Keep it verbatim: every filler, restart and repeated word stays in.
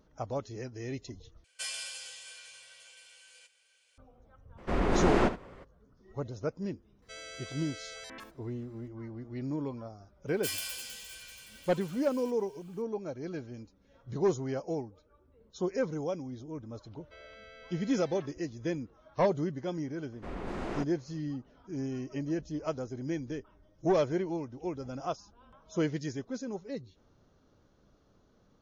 about the heritage. So, what does that mean? It means we, we, we, we are no longer relevant. But if we are no, lo- no longer relevant because we are old, so everyone who is old must go. If it is about the age, then how do we become irrelevant? And yet, uh, and yet others remain there who are very old, older than us. So if it is a question of age,